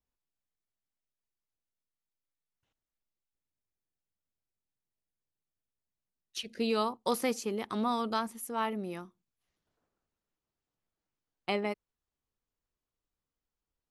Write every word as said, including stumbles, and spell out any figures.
Çıkıyor. O seçili ama oradan sesi vermiyor. Evet.